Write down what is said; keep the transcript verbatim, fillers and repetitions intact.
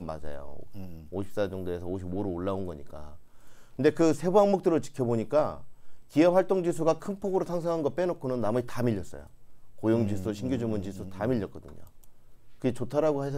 맞아요. 음. 오십사 정도에서 오십오로 올라온 거니까. 근데 그 세부 항목들을 지켜보니까 기업 활동 지수가 큰 폭으로 상승한 거 빼놓고는 나머지 다 밀렸어요. 고용 지수, 신규 주문 지수 다 밀렸거든요. 그게 좋다라고 해서